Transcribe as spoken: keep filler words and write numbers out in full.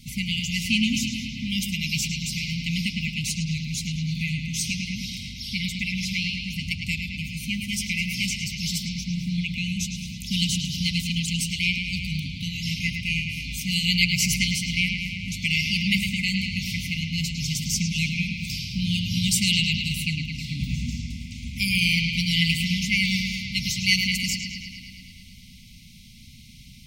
a los vecinos. No están avisados, evidentemente, para que el segundo curso no sea posible, pero esperamos ahí detectar deficiencias, carencias. Después estamos muy comunicados con la Asociación de Vecinos del Saler y con toda la red que, ciudadana que existe en el Saler, pues para ir mejorando y perfeccionando después de este simulacro cómo ha sido la adaptación que tenemos. Eh, cuando analizamos el, la posibilidad en este